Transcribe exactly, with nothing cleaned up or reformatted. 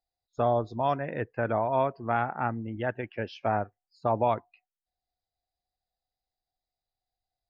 سازمان اطلاعات و امنیت کشور ساواک